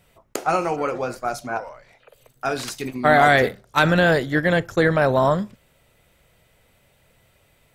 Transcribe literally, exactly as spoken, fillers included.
I don't know what it was last map. I was just getting... Alright, alright. I'm gonna... You're gonna clear my long.